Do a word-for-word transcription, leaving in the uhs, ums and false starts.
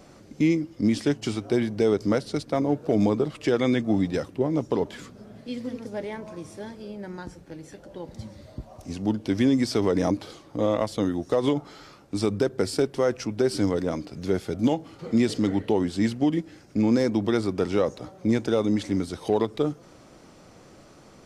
И мислех, че за тези девет месеца е станал по-мъдър. Вчера не го видях това, напротив. Изборите вариант ли са и на масата ли са като опция? Изборите винаги са вариант. Аз съм ви го казал. За ДПС това е чудесен вариант. Две в едно. Ние сме готови за избори, но не е добре за държавата. Ние трябва да мислиме за хората,